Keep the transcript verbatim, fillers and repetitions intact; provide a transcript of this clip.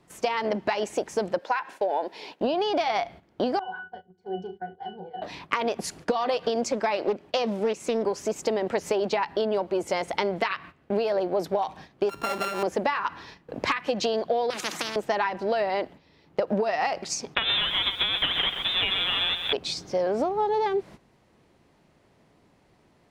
understand the basics of the platform, you need to, you go up to a different level. And it's got to integrate with every single system and procedure in your business. And that really was what this program was about. Packaging all of the things that I've learned that worked, which there was a lot of them.